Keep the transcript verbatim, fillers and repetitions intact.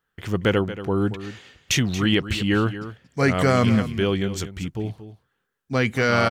of a better, better word, word, to, to reappear. reappear. Like um, um, we have billions of people. Like uh,